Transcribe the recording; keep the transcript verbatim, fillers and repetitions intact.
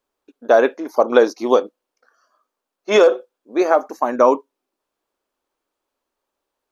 directly formula is given. Here we have to find out